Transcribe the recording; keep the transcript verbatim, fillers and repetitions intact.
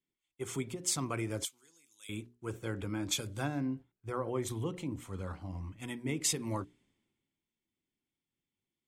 If we get somebody that's really late with their dementia, then they're always looking for their home, and it makes it more